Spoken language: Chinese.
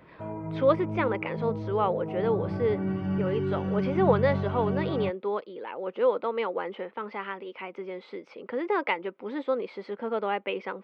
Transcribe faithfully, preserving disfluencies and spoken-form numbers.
除了是这样的感受之外，我觉得我是有一种，我其实我那时候那一年多以来，我觉得我都没有完全放下他离开这件事情。可是这个感觉不是说你时时刻刻都在悲伤